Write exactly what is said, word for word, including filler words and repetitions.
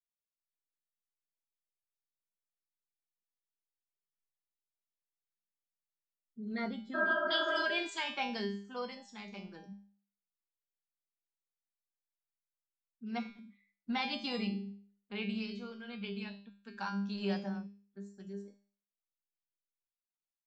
Marie Curie, नहीं, Florence Nightingale, Florence Nightingale. मैं Marie Curie, रेडिए जो उन्होंने रेडियो एक्टिव पे काम किया था, इस वजह से।